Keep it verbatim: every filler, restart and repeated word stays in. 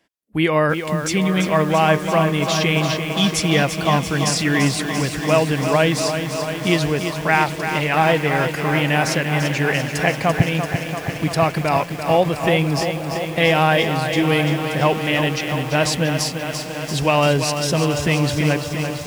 We are, we are continuing our live from the Exchange E T F conference series with Weldon Rice. He is with Craft A I. They are a Korean asset manager and tech company. We talk about all the things A I is doing to help manage investments, as well as some of the things we might